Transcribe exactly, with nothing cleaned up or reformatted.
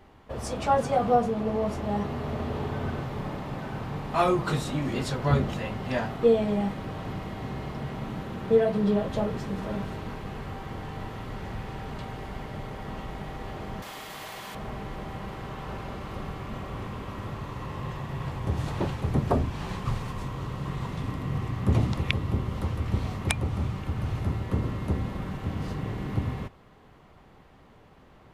So try to get a person in the water there. Oh, because you it's a rope thing, yeah. Yeah, yeah, yeah. You know, I can do like jumps and stuff.